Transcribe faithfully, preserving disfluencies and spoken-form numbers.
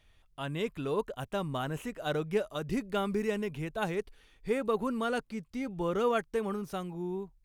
अनेक लोक आता मानसिक आरोग्य अधिक गांभीर्याने घेत आहेत हे बघून मला किती बरं वाटतंय म्हणून सांगू.